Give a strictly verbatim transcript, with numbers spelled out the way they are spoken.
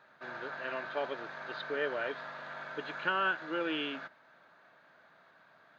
and on top of the, the square waves, but you can't really